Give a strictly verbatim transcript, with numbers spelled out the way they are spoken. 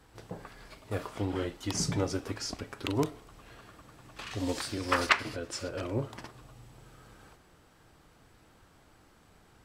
Jak funguje tisk na Z X Spectru pomocí ovladače P C L.